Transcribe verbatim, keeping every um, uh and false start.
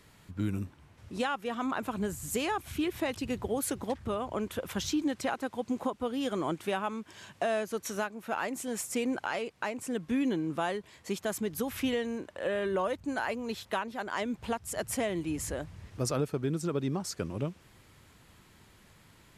Bühnen? Ja, wir haben einfach eine sehr vielfältige große Gruppe und verschiedene Theatergruppen kooperieren. Und wir haben äh, sozusagen für einzelne Szenen einzelne Bühnen, weil sich das mit so vielen äh, Leuten eigentlich gar nicht an einem Platz erzählen ließe. Was alle verbindet, sind aber die Masken, oder?